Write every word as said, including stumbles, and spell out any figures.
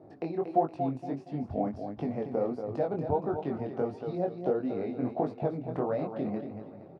eight of fourteen, sixteen points, can hit those. Devin Booker can hit those. He had thirty-eight. And of course, Kevin Durant can hit